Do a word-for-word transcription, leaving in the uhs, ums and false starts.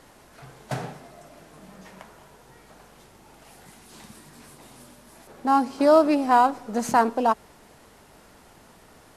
Now here we have the sample.